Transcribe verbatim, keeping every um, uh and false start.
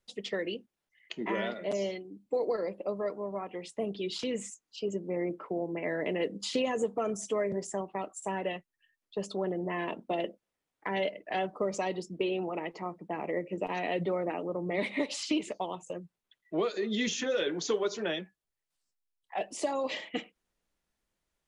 maturity. Congrats. Uh, in Fort Worth over at Will Rogers. Thank you. She's she's a very cool mare, and it, she has a fun story herself outside of just winning that. But I, of course, I just beam when I talk about her because I adore that little mare. She's awesome. Well, you should. So what's her name? Uh, so